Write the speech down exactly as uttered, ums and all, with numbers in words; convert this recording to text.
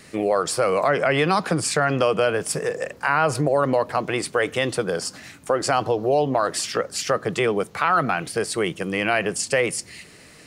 war. So are, are you not concerned, though, that it's as more and more companies break into this? For example, Walmart stru- struck a deal with Paramount this week in the United States